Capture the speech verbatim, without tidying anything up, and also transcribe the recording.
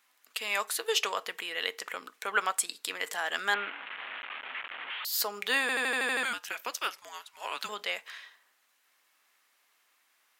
kan jag också förstå att det blir lite problematik i militären, men som du har träffat väldigt många som har A D H D,